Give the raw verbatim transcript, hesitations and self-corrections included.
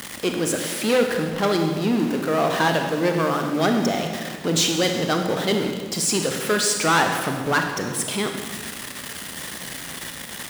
It was a fear-compelling view the girl had of the river on one day when she went with Uncle Henry to see the first drive from Blackton's camp.